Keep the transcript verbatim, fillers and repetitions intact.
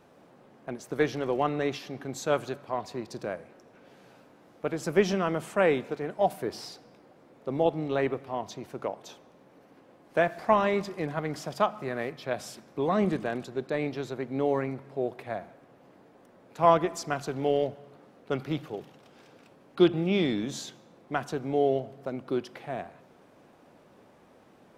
And it's the vision of the One Nation Conservative Party today. But it's a vision, I'm afraid, that in office, the modern Labour Party forgot. Their pride in having set up the N H S blinded them to the dangers of ignoring poor care. Targets mattered more than people. Good news mattered more than good care.